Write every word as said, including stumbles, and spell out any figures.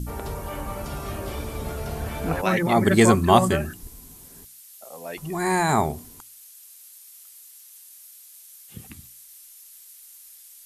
Like, wow, but he has a muffin. I like it. Wow.